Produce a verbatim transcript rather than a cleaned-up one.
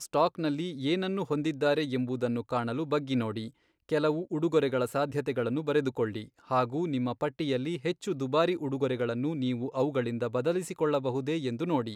ಸ್ಟಾಕ್ನಲ್ಲಿ ಏನನ್ನು ಹೊಂದಿದ್ದಾರೆ ಎಂಬುದನ್ನು ಕಾಣಲು ಬಗ್ಗಿ ನೋಡಿ, ಕೆಲವು ಉಡುಗೊರೆಗಳ ಸಾಧ್ಯತೆಗಳನ್ನು ಬರೆದುಕೊಳ್ಳಿ, ಹಾಗೂ ನಿಮ್ಮ ಪಟ್ಟಿಯಲ್ಲಿ ಹೆಚ್ಚು ದುಬಾರಿ ಉಡುಗೊರೆಗಳನ್ನು ನೀವು ಅವುಗಳಿಂದ ಬದಲಿಸಿಕೊಳ್ಳಬಹುದೇ ಎಂದು ನೋಡಿ.